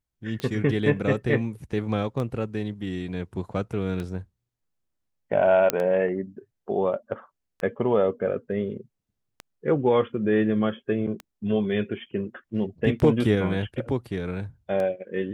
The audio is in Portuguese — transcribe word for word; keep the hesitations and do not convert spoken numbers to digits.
Mentira, o Jaylen Brown tem- teve o maior contrato da N B A, né? Por quatro anos, né? Cara, é, e, pô, é, é cruel, cara. Tem, eu gosto dele, mas tem momentos que não tem Pipoqueiro, né? condições, cara. Pipoqueiro, né?